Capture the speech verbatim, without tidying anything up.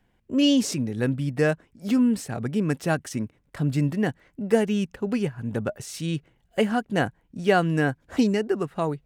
ꯃꯤꯁꯤꯡꯅ ꯂꯝꯕꯤꯗ ꯌꯨꯝ ꯁꯥꯕꯒꯤ ꯃꯆꯥꯛꯁꯤꯡ ꯊꯝꯖꯤꯟꯗꯨꯅ ꯒꯥꯔꯤ ꯊꯧꯕ ꯌꯥꯍꯟꯗꯕ ꯑꯁꯤ ꯑꯩꯍꯥꯛꯅ ꯌꯥꯝꯅ ꯍꯩꯅꯗꯕ ꯐꯥꯎꯏ ꯫